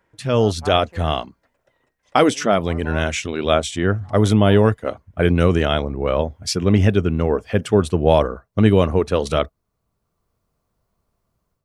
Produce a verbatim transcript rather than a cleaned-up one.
Hotels dot com. I was traveling internationally last year. I was in Mallorca. I didn't know the island well. I said, let me head to the north, head towards the water. Let me go on Hotels dot com.